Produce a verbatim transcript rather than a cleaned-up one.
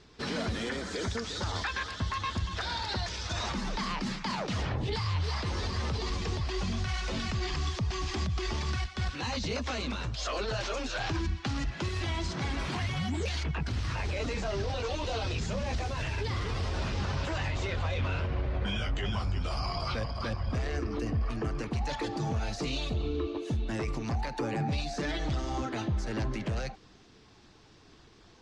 Journey into sound. Flash F M. Són les onze. Aquest és el número u de l'emissora que mana. Flash F M. La que manda. Vente y no te quites que tú así. Me dijo más que tú eres mi señora. Se la tiró de